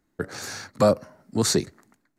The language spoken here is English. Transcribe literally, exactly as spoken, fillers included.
but we'll see.